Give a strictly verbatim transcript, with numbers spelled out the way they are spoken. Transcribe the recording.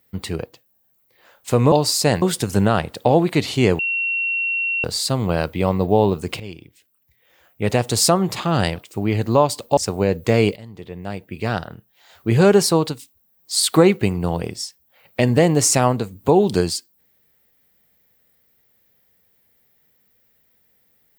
to it. For most of the night, all we could hear was somewhere beyond the wall of the cave. Yet after some time, for we had lost all sense of where day ended and night began, we heard a sort of scraping noise, and then the sound of boulders